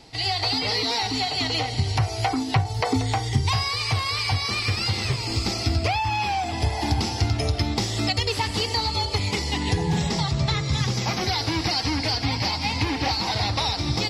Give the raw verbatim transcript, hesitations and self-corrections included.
Lihat, lihat, lihat, lihat, lihat, lihat. Tapi bisa gitu loh. Buka, buka, buka, buka, buka harapan.